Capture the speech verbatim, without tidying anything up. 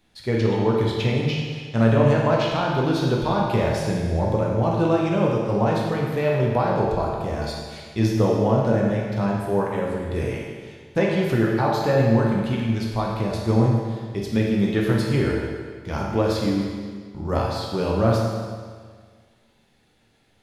Schedule of work has changed, and I don't have much time to listen to podcasts anymore, but I wanted to let you know that the LifeSpring Family Bible Podcast is the one that I make time for every day. Thank you for your outstanding work in keeping this podcast going. It's making a difference here. God bless you, Russ. Well, Russ,